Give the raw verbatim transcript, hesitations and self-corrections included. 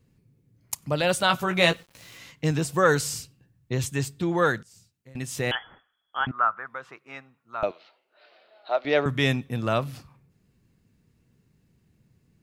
But let us not forget, in this verse, is these two words. And it says, in love. Everybody say, in love. Have you ever been in love?